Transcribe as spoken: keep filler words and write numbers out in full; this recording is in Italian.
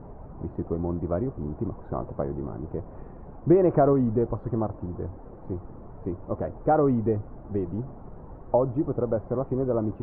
visto i tuoi mondi variopinti, ma questo è un altro paio di maniche. Bene, caro Ide, posso chiamarti Ide? Sì, sì, ok. Caro Ide, vedi? Oggi potrebbe essere la fine dell'amicizia